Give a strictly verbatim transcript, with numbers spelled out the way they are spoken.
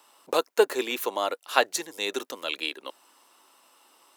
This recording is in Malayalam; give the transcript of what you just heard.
ഭക്ത ഖലീഫമാർ ഹജ്ജിന് നേതൃത്വം നൽകിയിരുന്നു.